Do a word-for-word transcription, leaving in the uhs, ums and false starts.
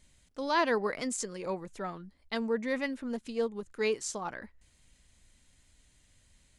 The latter were instantly overthrown, and were driven from the field with great slaughter.